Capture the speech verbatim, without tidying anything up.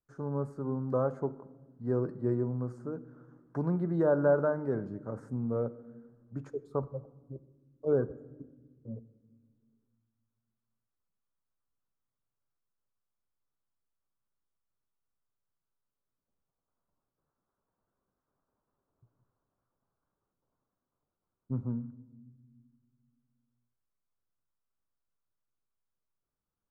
konuşulması, bunun daha çok yayılması bunun gibi yerlerden gelecek aslında. Birçok sabah. Evet. Hı hı.